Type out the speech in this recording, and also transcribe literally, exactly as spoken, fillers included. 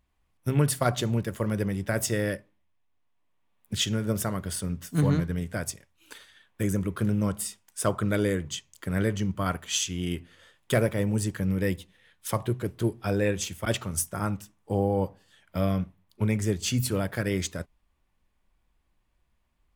mulți facem multe forme de meditație și nu ne dăm seama că sunt forme uh-huh. de meditație. De exemplu, când înnoți sau când alergi, când alergi în parc și chiar dacă ai muzică în urechi, faptul că tu alergi și faci constant o, uh, un exercițiu la care ești